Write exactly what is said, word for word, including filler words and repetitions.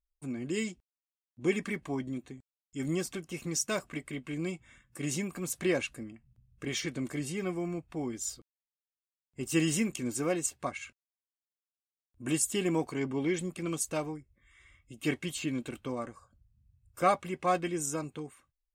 лей были приподняты и в нескольких местах прикреплены к резинкам с пряжками, пришитым к резиновому поясу. Эти резинки назывались паш. Блестели мокрые булыжники на мостовой и кирпичи на тротуарах. Капли падали с зонтов